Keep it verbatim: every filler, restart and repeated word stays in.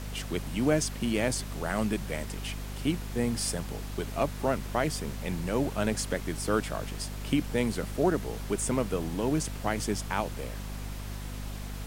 With U S P S Ground Advantage, keep things simple with upfront pricing and no unexpected surcharges. Keep things affordable with some of the lowest prices out there.